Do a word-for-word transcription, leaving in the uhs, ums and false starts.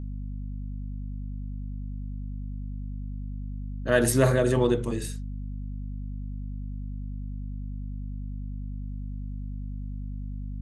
Ah, eles largaram de mão depois.